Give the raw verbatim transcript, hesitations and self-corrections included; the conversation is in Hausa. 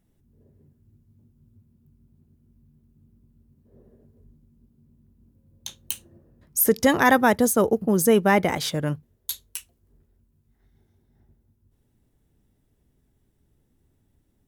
Sittin a raba ta sau uku zai ba da ashirin.